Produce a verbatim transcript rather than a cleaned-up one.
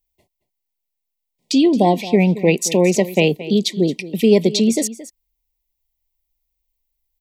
Do you love hearing great stories of faith each week via the Jesus